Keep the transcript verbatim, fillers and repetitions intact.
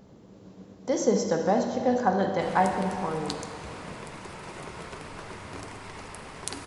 This is the best chicken cutlet that I can find.